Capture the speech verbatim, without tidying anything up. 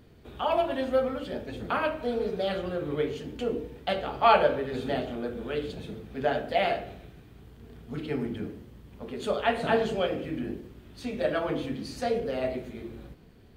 All of it is revolution. That's right. Our thing is national liberation too. At the heart of it is That's national right. liberation. That's right. Without that, what can we do? Okay, so I, I just wanted you to see that, and I wanted you to say that if you